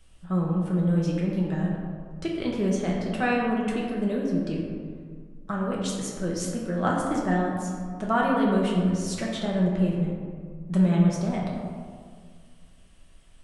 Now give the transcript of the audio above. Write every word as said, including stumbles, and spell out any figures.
home from a noisy drinking bout, took it into his head to try on what a tweak of the nose would do, on which the supposed sleeper lost his balance, the body lay motionless, stretched out on the pavement. The man was dead.